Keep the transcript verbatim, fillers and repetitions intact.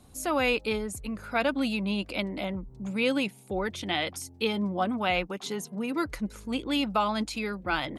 Castaway is incredibly unique and, and really fortunate in one way, which is we were completely volunteer run.